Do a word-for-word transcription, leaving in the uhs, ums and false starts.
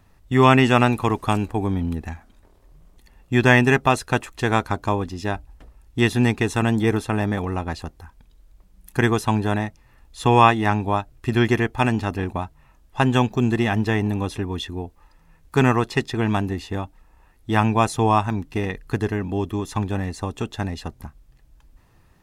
요한이 전한 거룩한 복음입니다. 유다인들의 파스카 축제가 가까워지자 예수님께서는 예루살렘에 올라가셨다. 그리고 성전에 소와 양과 비둘기를 파는 자들과 환전꾼들이 앉아있는 것을 보시고 끈으로 채찍을 만드시어 양과 소와 함께 그들을 모두 성전에서 쫓아내셨다.